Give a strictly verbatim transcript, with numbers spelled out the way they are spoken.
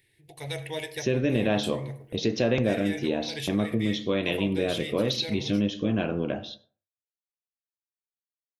Bu kadar tuvalet Zer den yapmakla eraso, zorunda kalıyor. ezetzaren Her yerde garrantziaz, bunları çıkarıyor. Bir emakumezkoen egin kafamda şey beharrekoez, çalıştırmıyor. gizonezkoen arduraz.